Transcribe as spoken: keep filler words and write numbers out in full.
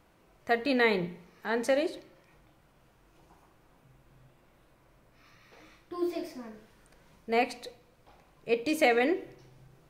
thirty-nine. Answer is two sixty-one. Next, eighty-seven.